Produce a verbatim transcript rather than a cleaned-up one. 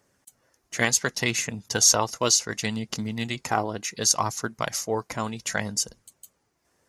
Transportation to Southwest Virginia Community College is offered by Four County Transit.